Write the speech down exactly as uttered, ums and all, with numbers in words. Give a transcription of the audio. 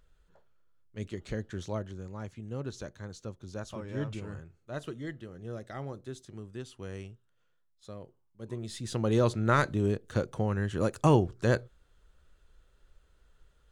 make your characters larger than life. You notice that kind of stuff because that's what oh, yeah, you're I'm doing. Sure. That's what you're doing. You're like, I want this to move this way. So, but then you see somebody else not do it, cut corners. You're like, oh, that